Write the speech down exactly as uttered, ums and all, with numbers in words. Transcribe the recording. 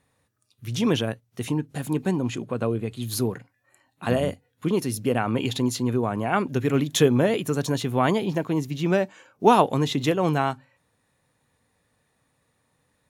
widzimy, że te filmy pewnie będą się układały w jakiś wzór, ale mhm. później coś zbieramy, jeszcze nic się nie wyłania, dopiero liczymy i to zaczyna się wyłaniać i na koniec widzimy, wow, one się dzielą na